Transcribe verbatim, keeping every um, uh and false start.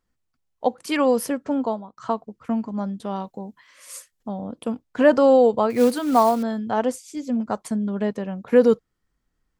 억지로 슬픈 거 막 하고 그런 건 안 좋아하고 어 좀 그래도 막 요즘 나오는 나르시시즘 같은 노래들은 그래도